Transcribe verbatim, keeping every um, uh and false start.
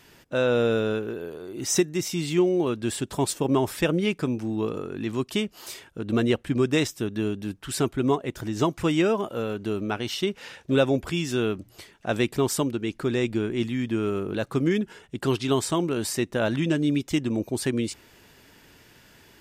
Euh, cette décision de se transformer en fermier, comme vous euh, l'évoquez, euh, de manière plus modeste, de, de tout simplement être les employeurs euh, de maraîchers, nous l'avons prise euh, avec l'ensemble de mes collègues euh, élus de la commune. Et quand je dis l'ensemble, c'est à l'unanimité de mon conseil municipal.